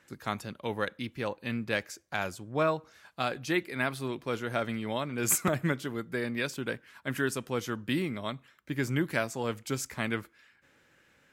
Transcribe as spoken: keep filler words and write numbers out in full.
the content over at E P L Index as well. Uh, Jake, an absolute pleasure having you on. And as I mentioned with Dan yesterday, I'm sure it's a pleasure being on because Newcastle have just kind of